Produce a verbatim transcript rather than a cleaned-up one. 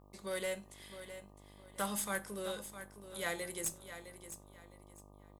böyle böyle daha farklı daha farklı yerleri gezip yerleri gezip